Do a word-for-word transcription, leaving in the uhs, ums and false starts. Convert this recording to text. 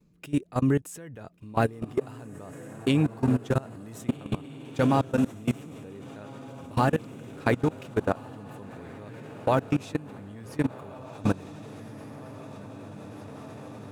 ꯀꯤ ꯑꯃ꯭ꯔꯤꯠꯁꯔꯗ ꯃꯥꯂꯦꯝꯒꯤ ꯑꯍꯥꯟꯕ ꯏꯪ ꯀꯨꯝꯖꯥ ꯂꯤꯁꯤꯡ ꯑꯃ ꯆꯃꯥꯄꯟ ꯅꯤꯐꯨ ꯇꯔꯦꯠꯇ ꯚꯥꯔꯠ ꯈꯥꯏꯗꯣꯛꯈꯤꯕꯗ ꯌꯨꯝꯐꯝ ꯑꯣꯏꯕ ꯄꯥꯔꯇꯤꯁꯟ ꯃ꯭ꯌꯨꯖꯤꯌꯝ ꯑꯃ ꯂꯩ꯫